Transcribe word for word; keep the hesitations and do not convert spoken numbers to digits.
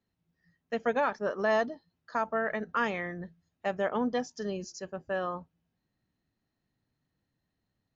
They forgot that lead, copper, and iron have their own destinies to fulfill.